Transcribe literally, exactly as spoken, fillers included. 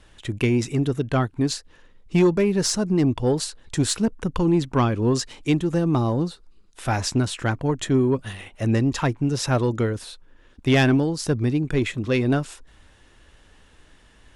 to gaze into the darkness, he obeyed a sudden impulse to slip the ponies' bridles into their mouths, fasten a strap or two, and then tighten the saddle girths, the animals submitting patiently enough.